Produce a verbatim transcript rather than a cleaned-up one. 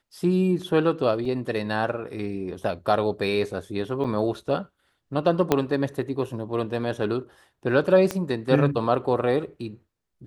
Sí, suelo todavía entrenar, eh, o sea, cargo pesas y eso pues me gusta, no tanto por un tema estético, sino por un tema de salud. Pero la otra vez intenté Mm, retomar correr y